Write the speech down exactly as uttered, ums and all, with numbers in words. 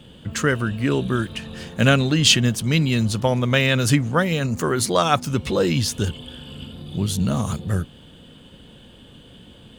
Trevor Gilbert, and unleashing its minions upon the man as he ran for his life to the place that was not Bert